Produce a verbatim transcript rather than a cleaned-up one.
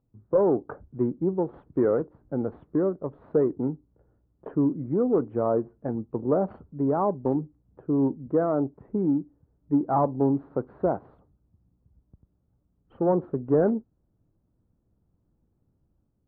invoke the evil spirits and the spirit of Satan to eulogize and bless the album to guarantee the album's success. So once again,